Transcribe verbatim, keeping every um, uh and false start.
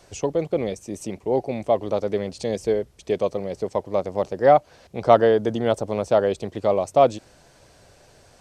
Șoc pentru că nu este simplu. Oricum, facultatea de medicină, se știe toată lumea, este o facultate foarte grea, în care de dimineața până seara ești implicat la stagi.